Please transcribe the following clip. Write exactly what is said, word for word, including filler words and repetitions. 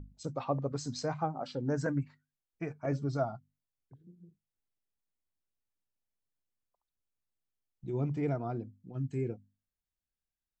ست حضر بس مساحه عشان لازم ي- عايز بزعق. دي واحد تيرا يا معلم، واحد تيرا.